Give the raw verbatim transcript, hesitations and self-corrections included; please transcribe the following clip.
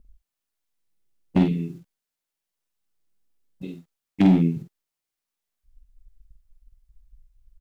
음, 음, 음,